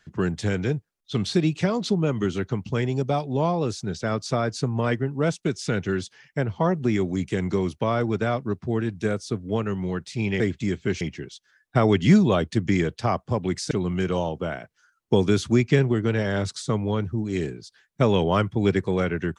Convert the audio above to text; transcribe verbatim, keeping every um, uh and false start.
Superintendent, some city council members are complaining about lawlessness outside some migrant respite centers, and hardly a weekend goes by without reported deaths of one or more teenage safety officials. How would you like to be a top public official amid all that? Well, this weekend, we're going to ask someone who is. Hello, I'm political editor